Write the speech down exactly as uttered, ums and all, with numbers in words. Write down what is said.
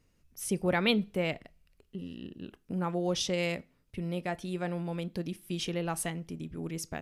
sicuramente una voce più negativa in un momento difficile la senti di più rispetto